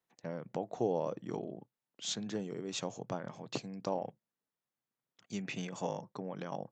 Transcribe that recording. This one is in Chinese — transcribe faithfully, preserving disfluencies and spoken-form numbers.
嗯，包括有深圳有一位小伙伴，然后听到音频以后跟我聊，